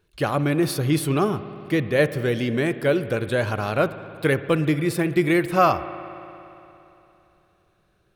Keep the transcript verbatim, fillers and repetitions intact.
کیا میں نے صحیح سنا کہ ڈیتھ ویلی میں کل درجہ حرارت ترپن ڈگری سینٹی گریڈ تھا؟